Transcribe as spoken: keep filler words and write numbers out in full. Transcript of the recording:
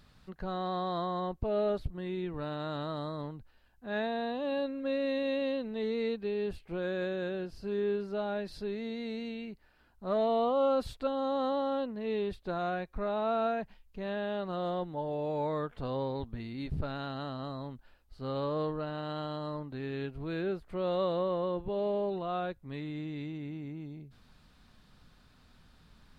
compass me round, and many distresses I see. Astonished I cry, can a mortal be found, surrounded with trouble like me?